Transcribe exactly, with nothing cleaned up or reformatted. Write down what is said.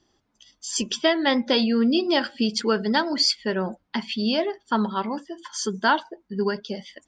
Seg tama n tayunin iɣef yettwabna usefru, afyir, tameɣrut, taṣeddart d wakat.